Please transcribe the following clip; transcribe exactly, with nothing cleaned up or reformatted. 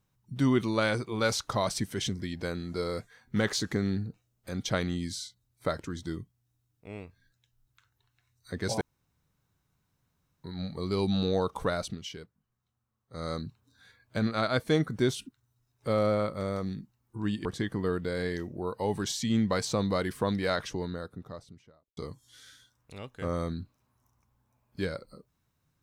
do it less less cost efficiently than the Mexican and Chinese factories do. Mm. I guess wow. they a little more craftsmanship, um, and I, I think this uh, um, re particular they were overseen by somebody from the actual American custom shop. So, okay, um, yeah.